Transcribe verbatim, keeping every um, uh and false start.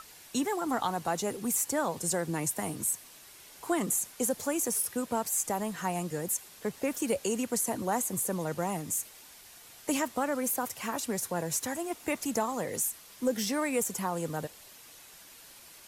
Even when we're on a budget, we still deserve nice things. Quince is a place to scoop up stunning high-end goods for fifty to eighty percent less than similar brands. They have buttery soft cashmere sweaters starting at fifty dollars, luxurious Italian leather